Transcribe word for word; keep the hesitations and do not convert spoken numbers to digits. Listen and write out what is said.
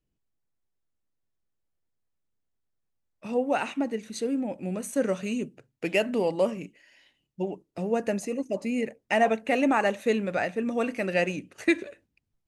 هو احمد الفيشاوي م- ممثل رهيب بجد والله. هو هو تمثيله خطير، انا بتكلم على الفيلم بقى، الفيلم هو اللي كان غريب.